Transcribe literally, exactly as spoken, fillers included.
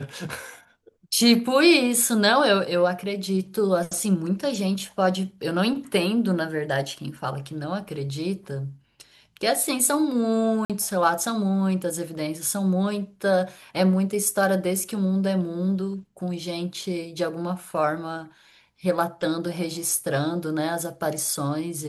Tipo isso, não, eu, eu acredito, assim, muita gente pode, eu não entendo, na verdade, quem fala que não acredita, porque assim, são muitos relatos, são muitas evidências, são muita, é muita história desde que o mundo é mundo, com gente de alguma forma relatando, registrando, né, as aparições